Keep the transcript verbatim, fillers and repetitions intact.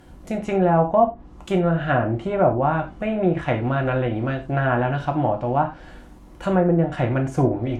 จริงๆแล้วก็กินอาหารที่แบบว่าไม่มีไขมันอะไรอย่างนี้มานานแล้วนะครับหมอแต่ว่าทำไมมันยังไขมันสูงอีก